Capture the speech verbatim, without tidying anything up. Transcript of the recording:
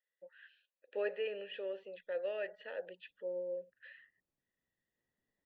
poder ir num show assim de pagode, sabe? Tipo,